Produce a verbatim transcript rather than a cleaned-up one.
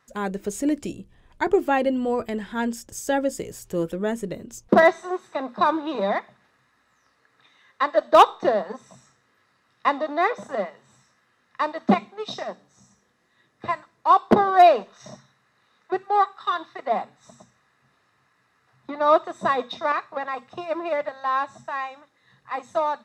at the facility are providing more enhanced services to the residents. Persons can come here, and the doctors and the nurses and the technicians can operate with more confidence. You know, to sidetrack, when I came here the last time, I saw